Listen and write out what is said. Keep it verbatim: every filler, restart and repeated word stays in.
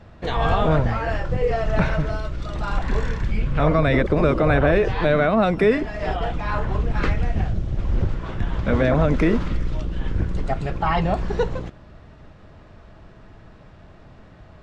Nhỏ ừ. Không, con này cũng được, con này phải bèo bèo hơn ký. Bèo bèo hơn ký. Chặt nẹp tay nữa.